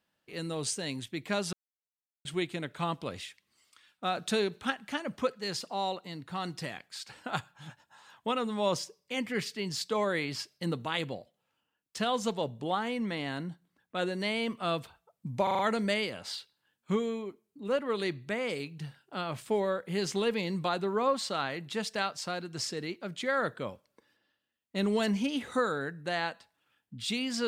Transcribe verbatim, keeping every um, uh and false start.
in those things because of the things we can accomplish. Uh, to p- kind of put this all in context, one of the most interesting stories in the Bible tells of a blind man by the name of Bartimaeus, who literally begged uh, for his living by the roadside just outside of the city of Jericho. And when he heard that Jesus